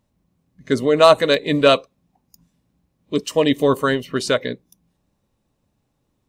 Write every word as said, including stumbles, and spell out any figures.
because we're not going to end up with twenty-four frames per second.